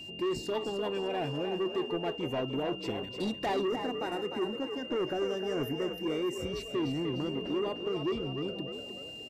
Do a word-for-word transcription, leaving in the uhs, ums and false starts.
Porque só com uma memória RAM eu vou ter como ativar o Dual Channel. E tá aí outra parada que eu nunca tinha trocado na minha vida, que é esse espelhinho. Mano, eu apanhei muito